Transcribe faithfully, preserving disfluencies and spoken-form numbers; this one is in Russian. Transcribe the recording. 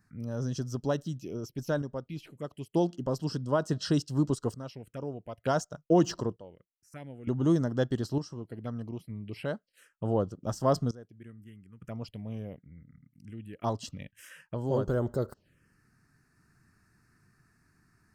значит, заплатить специальную подписочку «Кактус Толк» и послушать двадцать шесть выпусков нашего второго подкаста. Очень крутого. Самого люблю, иногда переслушиваю, когда мне грустно на душе. Вот. А с вас мы за это берем деньги. Ну, потому что мы люди алчные. Вот. Он прям как...